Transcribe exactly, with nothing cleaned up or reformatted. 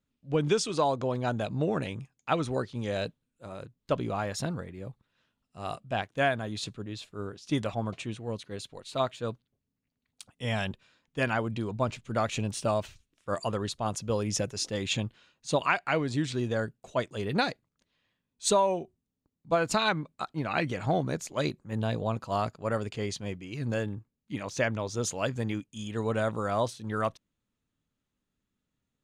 when this was all going on that morning, I was working at uh, W I S N radio. Uh, back then, I used to produce for Steve the Homer, Choose World's Greatest Sports Talk Show. And then I would do a bunch of production and stuff for other responsibilities at the station. So I, I was usually there quite late at night. So by the time, you know, I get home, it's late, midnight, one o'clock, whatever the case may be. And then, you know, Sam knows this life. Then you eat or whatever else, and you're up